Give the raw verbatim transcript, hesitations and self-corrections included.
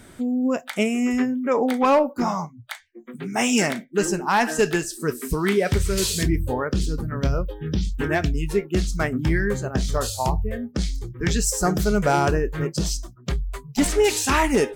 And welcome. Man, listen, I've said this for three episodes, maybe four episodes in a row. When that music gets my ears and I start talking, there's just something about it that just gets me excited.